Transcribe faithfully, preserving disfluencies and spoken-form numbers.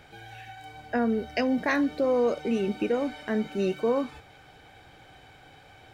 Um, è un canto limpido, antico,